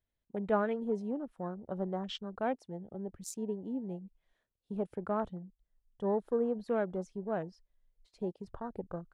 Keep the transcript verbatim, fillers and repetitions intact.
When donning his uniform of a National Guardsman on the preceding evening, he had forgotten, dolefully absorbed as he was, to take his pocketbook.